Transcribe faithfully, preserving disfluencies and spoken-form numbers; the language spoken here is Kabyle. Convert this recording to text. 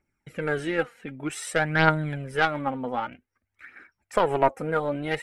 Tmaziɣt deg ussan-a imenza n Remḍan, d tazlaḍt-nniḍen